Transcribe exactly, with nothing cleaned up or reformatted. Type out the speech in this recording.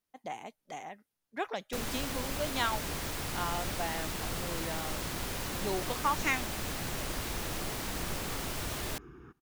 đã đã rất là chung chí hướng với nhau, ờ, và mọi người, ờ, dù có khó khăn